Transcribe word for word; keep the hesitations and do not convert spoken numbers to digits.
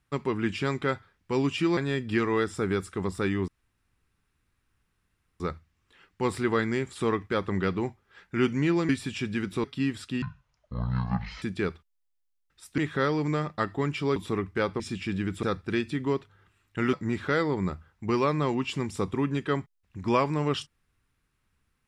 Павличенко получила звание Героя Советского Союза. После войны в сорок пятом году Людмила тысяча девятьсот Киевский университет. Стыня Михайловна окончила сорок пятый — тысяча девятьсот пятьдесят третий год. Людмила Михайловна была научным сотрудником главного штаба